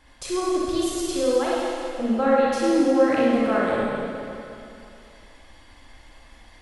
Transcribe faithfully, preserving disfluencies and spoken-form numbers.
Two of the pieces to your right, and bury two more in the garden.